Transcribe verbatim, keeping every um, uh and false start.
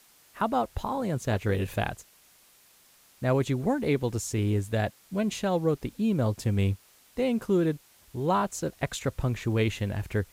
How about polyunsaturated fats? Now, what you weren't able to see is that when Shell wrote the email to me, they included lots of extra punctuation after